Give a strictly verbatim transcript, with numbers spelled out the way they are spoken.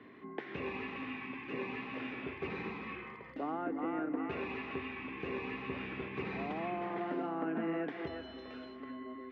Five, ten.